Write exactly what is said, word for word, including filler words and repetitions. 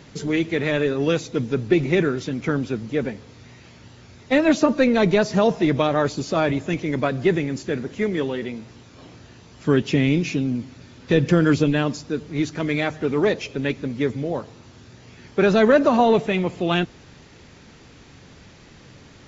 This week it had a list of the big hitters in terms of giving. And there's something, I guess, healthy about our society thinking about giving instead of accumulating for a change. And Ted Turner's announced that he's coming after the rich to make them give more. But as I read the Hall of Fame of Philanthropy,